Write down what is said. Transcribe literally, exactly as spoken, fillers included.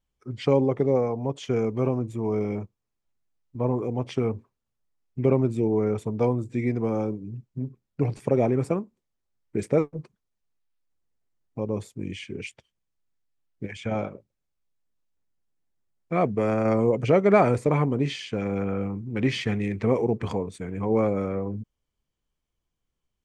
ان شاء الله كده ماتش بيراميدز و بيرا- ماتش بيراميدز وصن داونز، تيجي نبقى نروح نتفرج عليه مثلا في استاد. خلاص ماشي قشطة. ماشي. لا ب- بشجع، لا الصراحة ماليش آه، ماليش يعني انتماء أوروبي خالص يعني. هو